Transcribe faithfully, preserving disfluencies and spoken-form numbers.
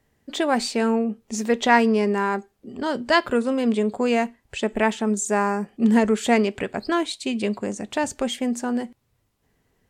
Kończyła się zwyczajnie na no tak, rozumiem, dziękuję, przepraszam za naruszenie prywatności, dziękuję za czas poświęcony.